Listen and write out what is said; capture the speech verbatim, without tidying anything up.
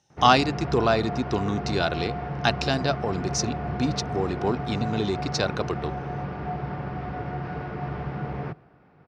ആയിരത്തി തൊള്ളായിരത്തി തൊണ്ണൂറ്റിയാറിലെ അറ്റ്ലാന്റ ഒളിമ്പിക്സിൽ ബീച്ച് വോളിബോൾ ഇനങ്ങളിലേക്ക് ചേർക്കപ്പെട്ടു.